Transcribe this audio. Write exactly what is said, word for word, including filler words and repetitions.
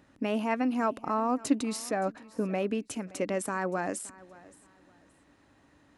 May heaven help all to do so who may be tempted as I was.